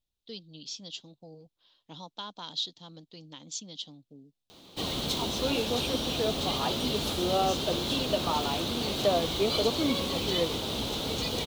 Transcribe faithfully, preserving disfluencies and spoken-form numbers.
对女性的称呼，然后爸爸是他们对男性的称呼。所以说是不是华裔和本地的马来裔的结合的混血是